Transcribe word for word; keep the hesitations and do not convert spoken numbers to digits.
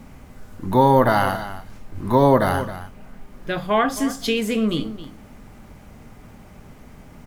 Ghoda, Ghoda. The horse is chasing me.